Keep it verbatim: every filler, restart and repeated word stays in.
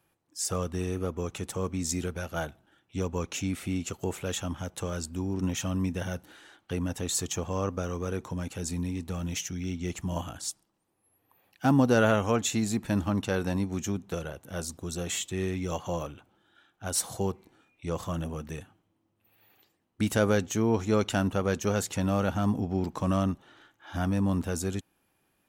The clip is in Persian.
ساده و با کتابی زیر بغل یا با کیفی که قفلش هم حتی از دور نشان می‌دهد قیمتش سه چهار برابر کمک هزینه دانشجویی یک ماه است. اما در هر حال چیزی پنهان کردنی وجود دارد، از گذشته یا حال، از خود یا خانواده. بی توجه یا کم توجه از کنار هم عبور کنان، همه منتظر